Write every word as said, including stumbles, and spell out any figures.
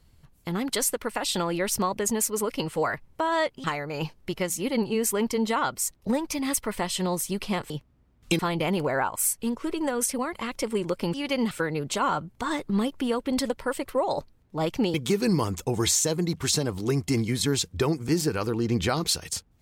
And I'm just the professional your small business was looking for. But hire me, because you didn't use LinkedIn Jobs. LinkedIn has professionals you can't find anywhere else, including those who aren't actively looking you didn't for a new job, but might be open to the perfect role, like me. A given month, over seventy percent of LinkedIn users don't visit other leading job sites.